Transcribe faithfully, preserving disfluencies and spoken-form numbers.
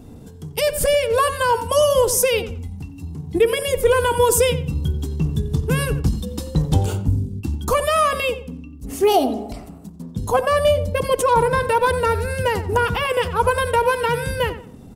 Iti lana musi. Dimini iti lana musi. Hmm. Konani. Friend. Konani demutu arana daban na nne na ene abana daban na nne.